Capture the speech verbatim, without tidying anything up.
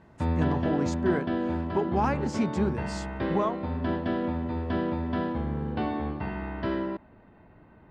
in the Holy Spirit. But why does he do this? Well,